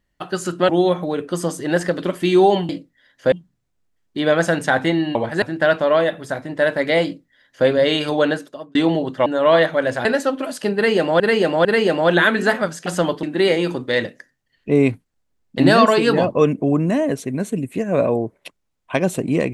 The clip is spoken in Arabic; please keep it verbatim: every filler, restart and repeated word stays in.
قصه بروح والقصص الناس كانت بتروح في يوم، فيبقى مثلا ساعتين او ساعتين ثلاثه رايح وساعتين ثلاثه جاي، فيبقى ايه هو الناس بتقضي يوم وبتروح رايح ولا ساعتين. الناس بتروح اسكندريه، ما هو اسكندريه ما هو اسكندريه ما هو اللي عامل زحمه في اسكندريه. اسكندريه ايه، خد بالك ايه؟ ان هي الناس اللي قريبه. والناس الناس اللي فيها او حاجه سيئه